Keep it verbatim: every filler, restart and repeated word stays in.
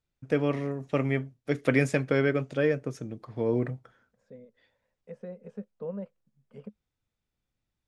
por, por mi experiencia en PvP contra ella, entonces nunca juego duro. Sí. Ese, ese stun es, es